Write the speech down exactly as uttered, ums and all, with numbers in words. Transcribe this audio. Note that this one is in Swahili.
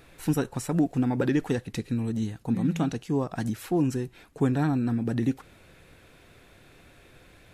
funza, kwa sababu kuna mabadiliko ya kiteknolojia kwamba mm-hmm. mtu anatakiwa ajifunze kuendana na mabadiliko